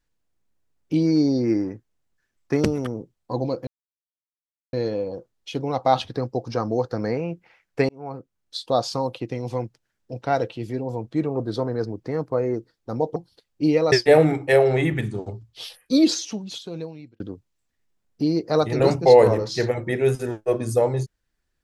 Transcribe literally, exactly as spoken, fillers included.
E tem alguma. é, chega uma parte que tem um pouco de amor também. Tem uma situação que tem um, vamp- um cara que vira um vampiro e um lobisomem ao mesmo tempo, aí dá mó... E elas. É um, é um híbrido Isso, isso, ele é um híbrido. E ela e tem duas não pode, porque pistolas. vampiros e lobisomens